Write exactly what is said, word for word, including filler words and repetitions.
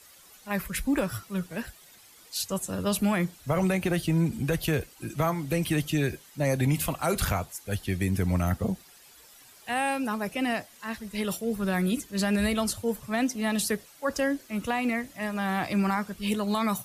vrij voorspoedig, gelukkig. Dus dat, uh, dat is mooi. Waarom denk je dat je, dat je, waarom denk je, dat je nou ja, er niet van uitgaat dat je wint in Monaco? Uh, nou, wij kennen eigenlijk de hele golven daar niet. We zijn de Nederlandse golven gewend. Die zijn een stuk korter en kleiner. En uh, in Monaco heb je hele lange